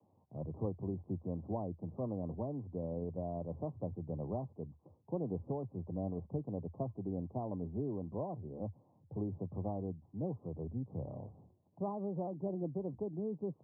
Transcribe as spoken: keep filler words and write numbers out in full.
Uh, Detroit Police Chief James White confirming on Wednesday that a suspect had been arrested. According to sources, the man was taken into custody in Kalamazoo and brought here. Police have provided no further details. Drivers are getting a bit of good news this